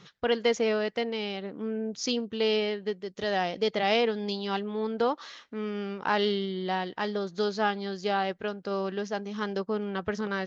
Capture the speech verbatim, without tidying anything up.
por el deseo de tener un simple, de, de traer, de traer un niño al mundo, mm, al, al- a los dos años ya de pronto lo están dejando con una persona